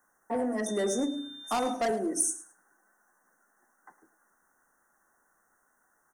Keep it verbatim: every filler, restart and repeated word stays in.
Més llegit al País.